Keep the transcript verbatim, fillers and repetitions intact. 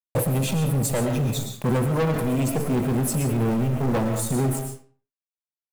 Definition of intelligence, but everyone agrees that the ability of learning belongs to it.